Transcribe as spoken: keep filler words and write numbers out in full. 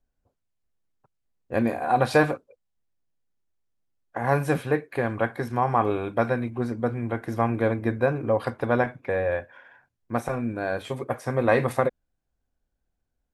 يعني انا شايف هانز فليك مركز معاهم على البدني، الجزء البدني مركز معاهم جامد جدا. لو خدت بالك آه، مثلا آه، شوف اجسام اللعيبه فرق